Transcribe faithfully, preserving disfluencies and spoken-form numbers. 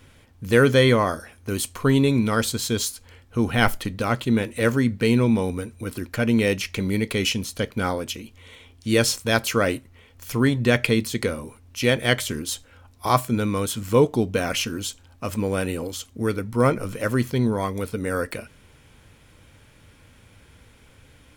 There they are, those preening narcissists who have to document every banal moment with their cutting-edge communications technology. Yes, that's right. Three decades ago, Gen Xers, often the most vocal bashers of millennials, were the brunt of everything wrong with America.